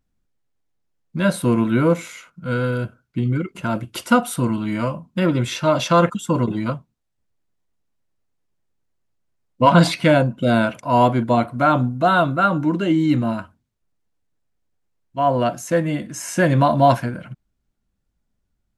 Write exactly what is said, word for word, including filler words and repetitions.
Ne soruluyor? Eee, bilmiyorum ki abi. Kitap soruluyor. Ne bileyim şa şarkı soruluyor. Başkentler. Abi bak ben ben ben burada iyiyim ha. Valla seni seni ma mahvederim.